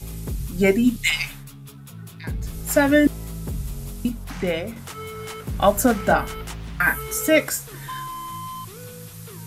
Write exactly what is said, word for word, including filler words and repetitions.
Yedi de at seven. De. Alta da at six.